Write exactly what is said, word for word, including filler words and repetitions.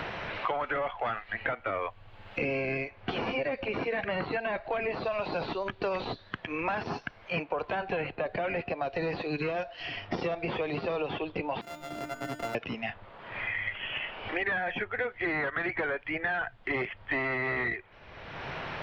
¿Cómo te va, Juan? Encantado. Eh, quisiera que hicieras mención a cuáles son los asuntos más importantes, destacables, que en materia de seguridad se han visualizado los últimos años en Latina. Mira, yo creo que América Latina este,